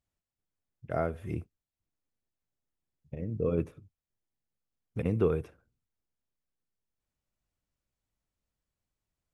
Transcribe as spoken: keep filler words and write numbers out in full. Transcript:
Já vi. Bem doido. Bem doido.